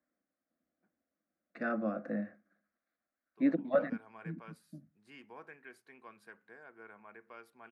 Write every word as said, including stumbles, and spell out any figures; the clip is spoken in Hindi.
क्या बात है! ये तो तो बहुत अगर हमारे पास जी, बहुत इंटरेस्टिंग कॉन्सेप्ट है। अगर हमारे पास मान